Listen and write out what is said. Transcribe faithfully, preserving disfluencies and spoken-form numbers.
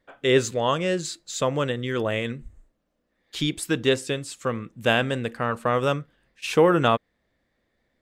As long as someone in your lane keeps the distance from them and the car in front of them short enough